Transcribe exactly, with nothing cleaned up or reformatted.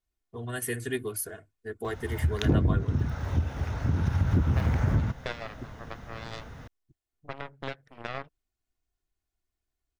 ও মনে হয় সেঞ্চুরি করছে, যে পঁয়ত্রিশ বলে না কয় বলে।